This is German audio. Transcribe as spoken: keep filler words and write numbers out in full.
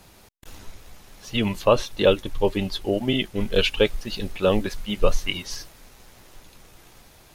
Sie umfasst die alte Provinz Omi und erstreckt sich entlang des Biwa-Sees.